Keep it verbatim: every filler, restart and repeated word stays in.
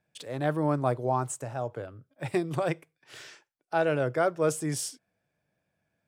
and everyone like wants to help him. And like, I don't know, God bless these